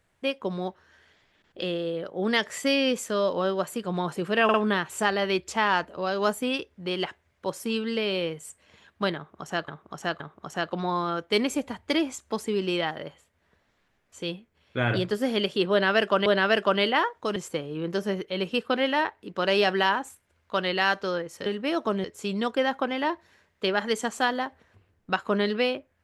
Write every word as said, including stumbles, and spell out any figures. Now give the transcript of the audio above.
como eh, un acceso o algo así, como si fuera una sala de chat o algo así, de las posibles, bueno, o sea, no, o sea, no, o sea, como tenés estas tres posibilidades, ¿sí? Y Claro. entonces elegís, bueno, a ver con, bueno, a ver con el A, con el C, y entonces elegís con el A y por ahí hablás con el A, todo eso. El B o con el, si no quedas con el A, te vas de esa sala, vas con el B